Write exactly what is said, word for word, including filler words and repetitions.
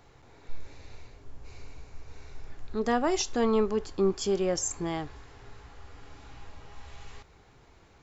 давай что нибудь интересное